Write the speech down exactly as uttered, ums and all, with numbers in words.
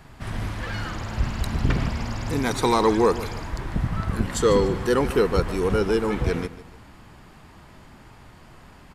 And that's a lot of work. And so they don't care about the order, they don't get anything.